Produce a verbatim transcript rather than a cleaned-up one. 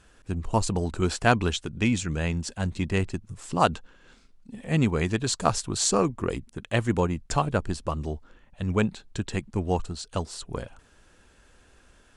It's impossible to establish that these remains antedated the flood. Anyway, the disgust was so great that everybody tied up his bundle and went to take the waters elsewhere.